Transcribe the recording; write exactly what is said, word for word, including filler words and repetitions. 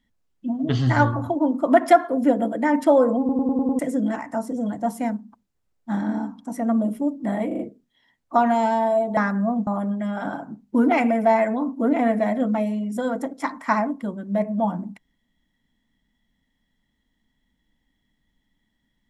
Tao cũng không, không, không bất chấp công việc nó vẫn đang trôi đúng không? Sẽ dừng lại, tao sẽ dừng lại tao xem. À, tao xem năm mười phút đấy. Còn à, đàm đúng không? Còn à, cuối ngày mày về đúng không? Cuối ngày mày về rồi mày rơi vào trạng trạng thái kiểu mệt mỏi.